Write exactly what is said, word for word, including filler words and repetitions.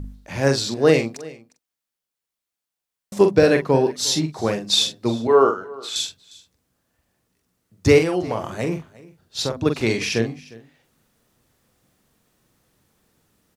has linked alphabetical sequence the words Deomai, supplication,